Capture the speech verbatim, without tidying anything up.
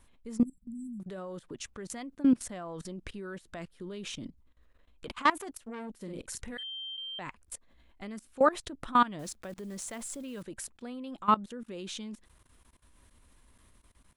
is not those which present themselves in pure speculation. It has its roots in experiential facts, and is forced upon us by the necessity of explaining observations